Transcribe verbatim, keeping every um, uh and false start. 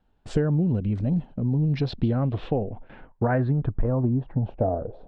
Fair moonlit evening, a moon just beyond the full, rising to pale the eastern stars.